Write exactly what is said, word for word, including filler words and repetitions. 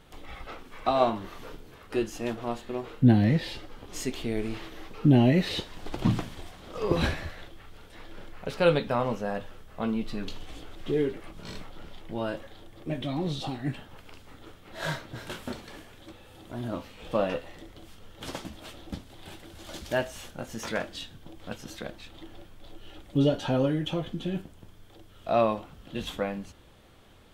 Um, Good Sam Hospital. Nice. Security. Nice. Oh. I just got a McDonald's ad on YouTube. Dude. What? McDonald's is hiring. I know, but that's that's a stretch. That's a stretch. Was that Tyler you're talking to? Oh, just friends.